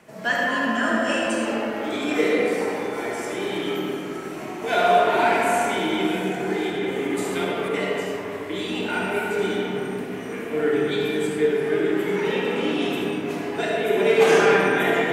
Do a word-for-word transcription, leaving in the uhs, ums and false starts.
But we've no way to eat it. I see. Well, I see the three you don't fit. B I T. In order to eat this bit of fruit, you need me. Let me wait.